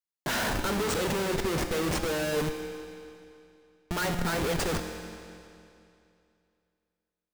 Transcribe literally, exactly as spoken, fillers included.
I'm just entering into a space where my prime interest